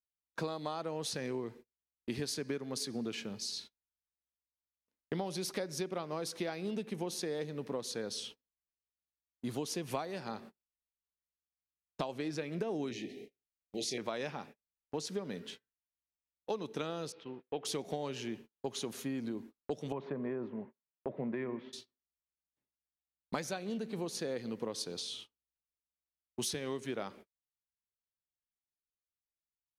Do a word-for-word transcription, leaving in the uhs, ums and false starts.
clamaram ao Senhor e receberam uma segunda chance. Irmãos, isso quer dizer para nós que ainda que você erre no processo, e você vai errar, talvez ainda hoje você vai errar, possivelmente. Ou no trânsito, ou com seu cônjuge, ou com seu filho, ou com você mesmo, ou com Deus. Mas ainda que você erre no processo, o Senhor virá.